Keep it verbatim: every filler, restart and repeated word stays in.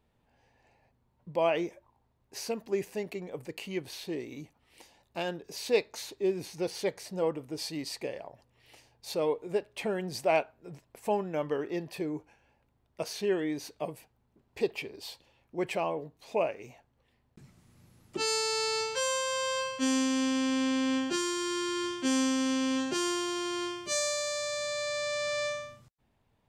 by simply thinking of the key of C, and six is the sixth note of the C scale. So that turns that phone number into a series of pitches, which I'll play.